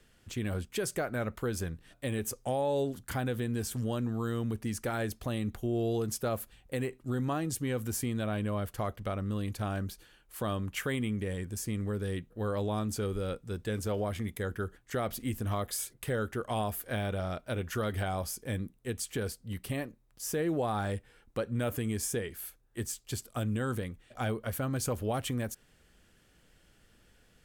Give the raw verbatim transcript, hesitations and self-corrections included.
Chino has just gotten out of prison, and it's all kind of in this one room with these guys playing pool and stuff. And it reminds me of the scene that I know I've talked about a million times from Training Day, the scene where they, where Alonzo, the, the Denzel Washington character, drops Ethan Hawke's character off at a, at a drug house. And it's just, you can't say why, but nothing is safe. It's just unnerving. I, I found myself watching that.